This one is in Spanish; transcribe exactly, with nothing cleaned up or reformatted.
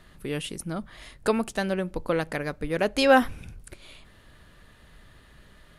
Fuyoshis, ¿no? Como quitándole un poco la carga peyorativa.